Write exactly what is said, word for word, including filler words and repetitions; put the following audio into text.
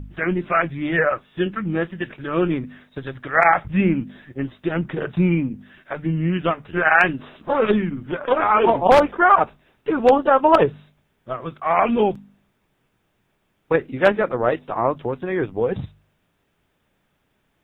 seventy-five years, simple methods of cloning, such as grafting and stem cutting, have been used on plants. Oh, oh, holy crap! Dude, what was that voice? That was Arnold. Wait, you guys got the rights to Arnold Schwarzenegger's voice?